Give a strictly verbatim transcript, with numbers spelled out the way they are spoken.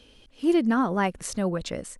He did not like the Snow Witches,